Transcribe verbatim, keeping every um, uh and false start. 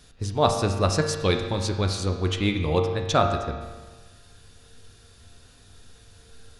His master's last exploit, the consequences of which he ignored, enchanted him.